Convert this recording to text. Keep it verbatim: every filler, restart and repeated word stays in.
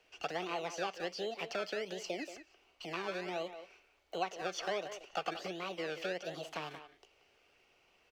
that when I was yet with you, I told you these things, and now you know what which hold it, that he might be revealed in his time.